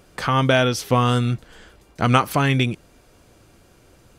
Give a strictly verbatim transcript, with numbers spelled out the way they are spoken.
Combat is fun. I'm not finding